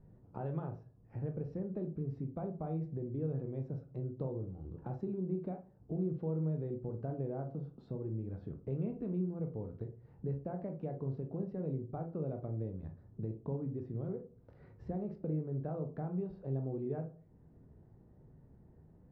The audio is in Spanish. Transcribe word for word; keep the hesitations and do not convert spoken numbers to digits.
Además, representa el principal país de envío de remesas en todo el mundo. Así lo indica un informe del portal de datos sobre inmigración. En este mismo reporte destaca que a consecuencia del impacto de la pandemia del COVID diecinueve, se han experimentado cambios en la movilidad